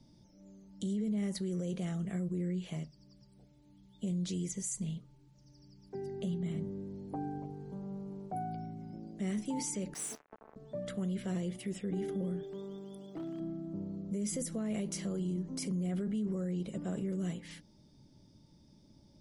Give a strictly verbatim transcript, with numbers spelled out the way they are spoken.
even as we lay down our weary head. In Jesus' name, amen. Matthew six, twenty-five through thirty-four. This is why I tell you to never be worried about your life,